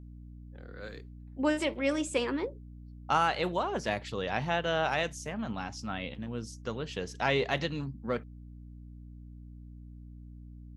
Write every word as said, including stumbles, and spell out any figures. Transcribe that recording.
All right. Was it really salmon? Uh, it was actually. I had uh, I had salmon last night, and it was delicious. I I didn't rotate